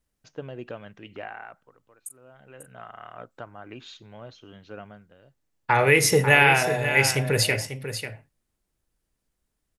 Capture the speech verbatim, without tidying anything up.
este medicamento y ya, por, por eso le dan, le- no, está malísimo eso, sinceramente, ¿eh? A veces A veces da esa da impresión. esa impresión.